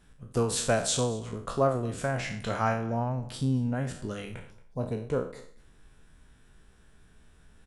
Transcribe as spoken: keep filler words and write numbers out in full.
but those fat soles were cleverly fashioned to hide a long, keen knife blade, like a dirk.